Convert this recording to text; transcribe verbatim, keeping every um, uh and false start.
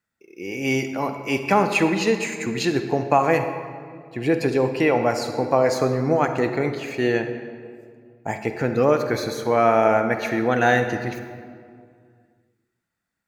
Et en et quand tu es obligé tu tu es obligé de comparer. Tu es obligé de te dire: «OK, on va se comparer son humour à quelqu'un qui fait à quelqu'un d'autre», que ce soit un mec qui fait du one line, quelqu'un qui f